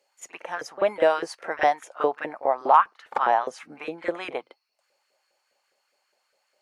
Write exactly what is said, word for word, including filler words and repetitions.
It's because Windows prevents open or locked files from being deleted.